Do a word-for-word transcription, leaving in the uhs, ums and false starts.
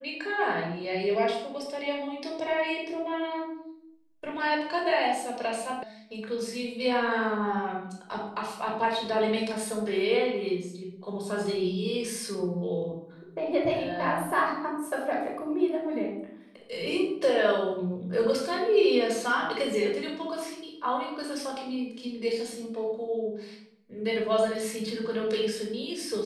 Ficar. E aí eu acho que eu gostaria muito pra ir pra uma pra uma época dessa, pra saber inclusive a a a f a parte da alimentação deles, de como fazer isso. Tem que tem que Hã caçar a sua própria comida, mulher. Então, eu gostaria, sabe. Quer dizer, eu teria um pouco, assim a única coisa só que me que me deixa, assim, um pouco nervosa nesse sentido quando eu penso nisso,